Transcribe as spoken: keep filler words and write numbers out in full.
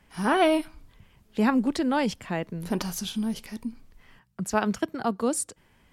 Hi. Wir haben gute Neuigkeiten. Fantastische Neuigkeiten. Und zwar am dritten August